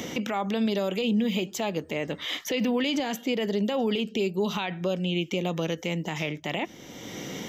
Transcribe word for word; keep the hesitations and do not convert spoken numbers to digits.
ಈ ಪ್ರಾಬ್ಲಮ್ ಇರೋರಿಗೆ ಇನ್ನೂ ಹೆಚ್ಚಾಗುತ್ತೆ ಅದು. ಸೊ ಇದು ಹುಳಿ ಜಾಸ್ತಿ ಇರೋದ್ರಿಂದ ಹುಳಿ ತೇಗು, ಹಾರ್ಟ್ ಬರ್ನ್ ಈ ರೀತಿ ಎಲ್ಲ ಬರುತ್ತೆ ಅಂತ ಹೇಳ್ತಾರೆ.